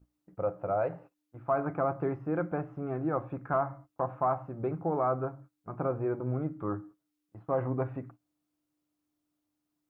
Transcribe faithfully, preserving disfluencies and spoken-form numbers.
para trás e faz aquela terceira pecinha ali, ó, ficar com a face bem colada na traseira do monitor. Isso ajuda a ficar